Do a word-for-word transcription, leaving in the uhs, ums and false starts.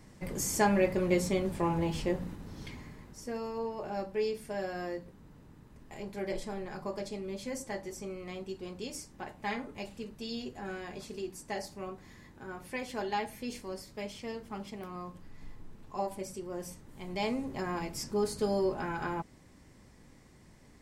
Some recommendation from Malaysia. So, a brief uh, introduction. Aquaculture in Malaysia started in nineteen twenties. Part-time activity, uh, actually it starts from uh, fresh or live fish for special function or, or festivals. And then uh, it goes to uh, uh,